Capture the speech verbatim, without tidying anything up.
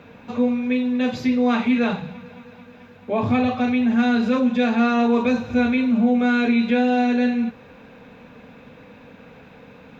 من نفس واحدة وخلق منها زوجها وبث منهما رجالا